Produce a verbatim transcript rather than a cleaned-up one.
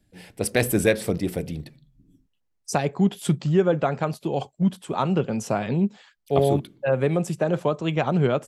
das Beste selbst von dir verdient. Sei gut zu dir, weil dann kannst du auch gut zu anderen sein. Und äh, wenn man sich deine Vorträge anhört,